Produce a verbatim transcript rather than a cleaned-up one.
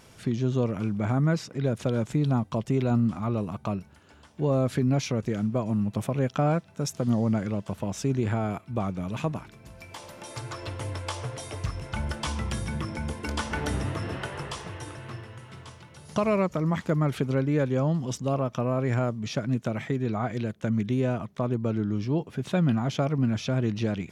في جزر البهامس إلى ثلاثين قتيلا على الأقل. وفي النشرة أنباء متفرقة تستمعون إلى تفاصيلها بعد لحظات. قررت المحكمة الفيدرالية اليوم إصدار قرارها بشأن ترحيل العائلة التاميلية الطالبة للجوء في الثامن عشر من الشهر الجاري،